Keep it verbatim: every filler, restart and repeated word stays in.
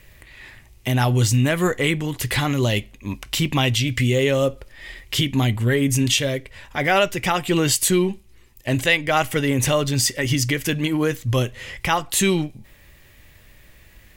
And I was never able to kind of like keep my G P A up, keep my grades in check. I got up to Calculus two, and thank God for the intelligence he's gifted me with, but Calc two